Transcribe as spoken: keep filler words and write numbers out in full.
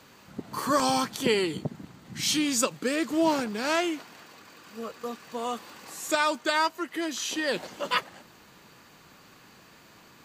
Crocky! She's a big one, eh? What the fuck? South Africa shit!